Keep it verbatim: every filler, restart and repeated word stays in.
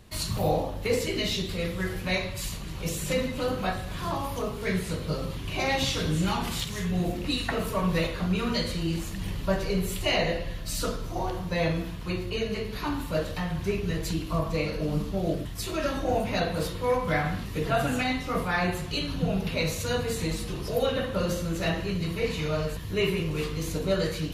This initiative reflects a simple but powerful principle. Care should not remove people from their communities, but instead support them within the comfort and dignity of their own home. Through the Home Helpers program, the government provides in-home care services to older persons and individuals living with disability.